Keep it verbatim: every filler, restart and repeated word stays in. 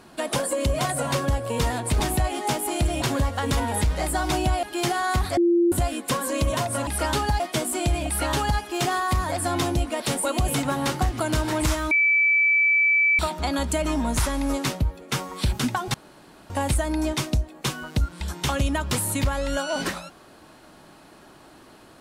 Eno teri muzanyo mpanka kazanyo olina kusibalo